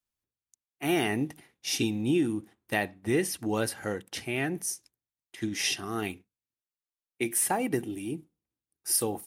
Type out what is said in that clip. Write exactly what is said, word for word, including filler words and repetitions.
And she knew that this was her chance to shine. Excitedly, Sophie